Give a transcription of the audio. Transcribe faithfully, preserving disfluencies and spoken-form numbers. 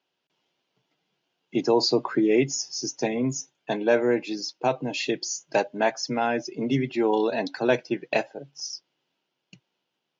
It also creates, sustains, and leverages partnerships that maximize individual and collective efforts.